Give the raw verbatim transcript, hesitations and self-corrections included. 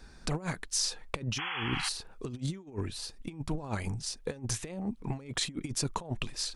attracts, cajoles, lures, entwines, and then makes you its accomplice.